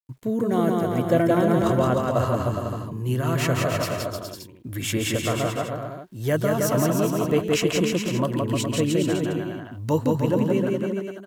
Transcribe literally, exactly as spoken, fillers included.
पूर्णात् वितरणानुभवात् अहं निराशः अस्मि, विशेषतः यदा समये अपेक्षितं किमपि निश्चयेन बहु विलम्बेन।